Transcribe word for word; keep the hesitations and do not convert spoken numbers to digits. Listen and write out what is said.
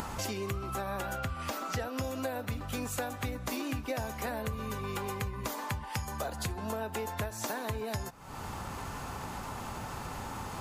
cinta, jangan bikin sampai tiga kali. Percuma beta sayang.